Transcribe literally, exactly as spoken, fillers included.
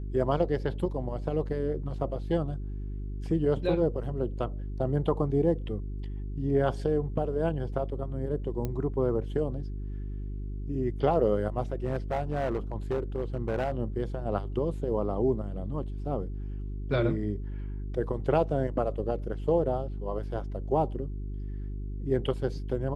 Y además lo que dices tú, como es algo que nos apasiona, sí, yo estuve, Claro. por ejemplo, tam- también toco en directo y hace un par de años estaba tocando en directo con un grupo de versiones y claro, y además aquí en España los conciertos en verano empiezan a las doce o a la una de la noche, ¿sabes? Claro. Y te contratan para tocar tres horas o a veces hasta cuatro y entonces teníamos